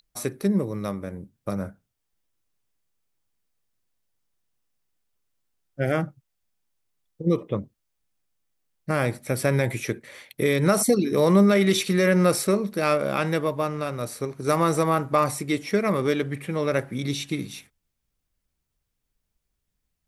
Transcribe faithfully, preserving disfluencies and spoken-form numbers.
Bahsettin mi bundan ben bana? Aha, unuttum. Ha, ta- senden küçük. Ee, nasıl? Onunla ilişkilerin nasıl? Ya, anne babanla nasıl? Zaman zaman bahsi geçiyor ama böyle bütün olarak bir ilişki.